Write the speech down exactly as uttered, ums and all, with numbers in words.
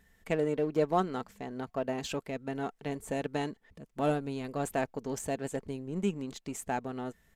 Ellenére ugye vannak fennakadások ebben a rendszerben, tehát valamilyen gazdálkodó szervezet még mindig nincs tisztában az